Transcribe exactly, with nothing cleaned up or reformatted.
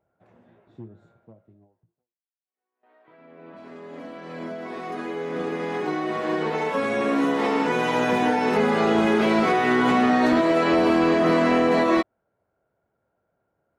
She was writing all.